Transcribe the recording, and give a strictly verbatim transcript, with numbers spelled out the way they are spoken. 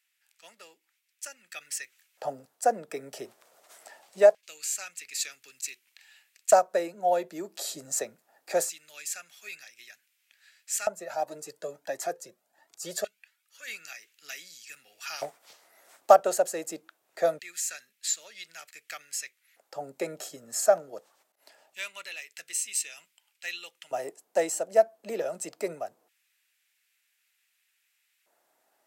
講到真禁食同真敬虔，一到三節嘅上半節責備外表虔誠卻是內心虛偽嘅人，三節下半節到第七節指出虛偽禮儀嘅無效，八到十四節強調神所悅納嘅禁食同敬虔生活。讓我哋嚟特別思想第六同埋第十一呢兩節經文。